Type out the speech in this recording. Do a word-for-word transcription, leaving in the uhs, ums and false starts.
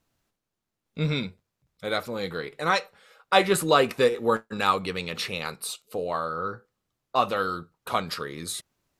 Mm-hmm. I definitely agree. And I, I just like that we're now giving a chance for other countries.